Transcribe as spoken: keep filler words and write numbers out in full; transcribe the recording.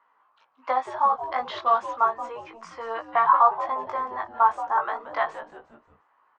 Deshalb entschloss man sich zu erhaltenden Maßnahmen des